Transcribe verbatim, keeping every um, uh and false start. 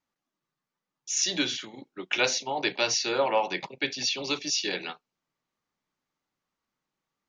Ci-dessous le classement des passeurs lors des compétitions officielles.